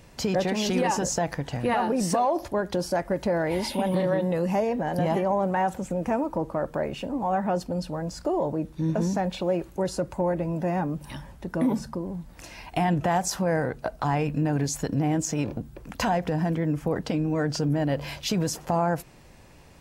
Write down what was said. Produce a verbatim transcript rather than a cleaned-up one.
teacher. She yeah. was a secretary. Yeah. But we so, both worked as secretaries when we were in New Haven yeah. at the Olin Matheson Chemical Corporation while our husbands were in school. We mm-hmm. essentially were supporting them yeah. to go to school. And that's where I noticed that Nancy typed one hundred fourteen words a minute. She was far